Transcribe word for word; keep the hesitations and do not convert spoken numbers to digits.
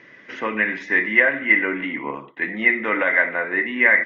Son el cereal y el olivo, teniendo la ganadería